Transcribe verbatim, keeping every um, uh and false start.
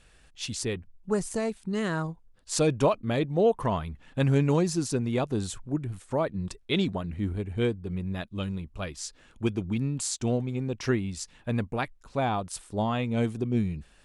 She said, "We're safe now." So Dot made more crying, and her noises than the others would have frightened anyone who had heard them in that lonely place, with the wind storming in the trees and the black clouds flying over the moon.